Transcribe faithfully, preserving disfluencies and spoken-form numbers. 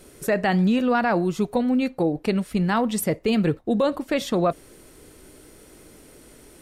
Zé Danilo Araújo comunicou que no final de setembro o banco fechou a